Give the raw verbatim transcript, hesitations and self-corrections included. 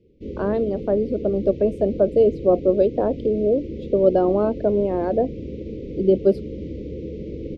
Ai, menina, faz isso. Eu também tô pensando em fazer isso. Vou aproveitar aqui, viu? Acho que eu vou dar uma caminhada e depois